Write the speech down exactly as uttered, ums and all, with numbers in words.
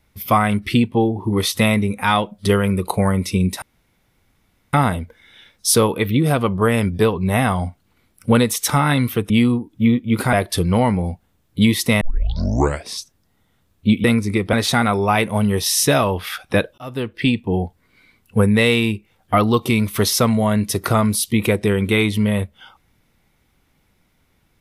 find people who are standing out during the quarantine time. So if you have a brand built now, when it's time for you, you, you come back to normal, you stand rest. You things to get better, shine a light on yourself that other people, when they are looking for someone to come speak at their engagement